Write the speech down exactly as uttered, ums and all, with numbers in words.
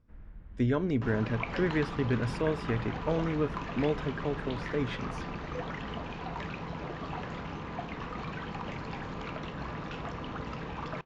The Omni brand had previously been associated only with multicultural stations.